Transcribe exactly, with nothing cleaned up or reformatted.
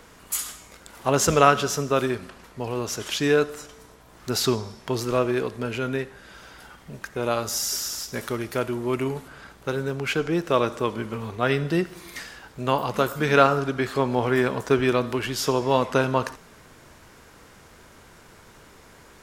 Ale jsem rád, že jsem tady mohl zase přijet. Zde jsou pozdravy od mé ženy, která z několika důvodů tady nemůže být, ale to by bylo na jindy. No a tak bych rád, kdybychom mohli otevírat Boží slovo a téma,